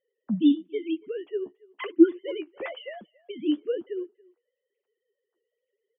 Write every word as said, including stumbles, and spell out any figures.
B is equal to atmospheric pressure is equal to